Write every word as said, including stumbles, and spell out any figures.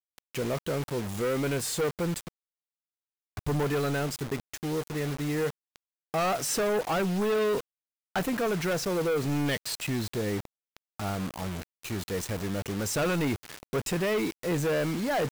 which are lockdown, called Verminous Serpent. Primordial announced a big tour for the end of the year. Uh, so I will, I think I'll address all of those next Tuesday, um, on Tuesday's Heavy Metal Miscellany. But today is, um, yeah,